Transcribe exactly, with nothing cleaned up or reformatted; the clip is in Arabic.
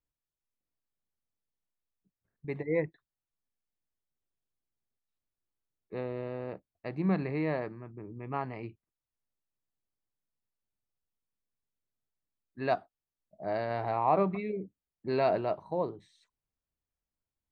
بداياته. آه قديمة اللي هي م- ب- بمعنى ايه؟ لا. آه عربي. لا لا خالص.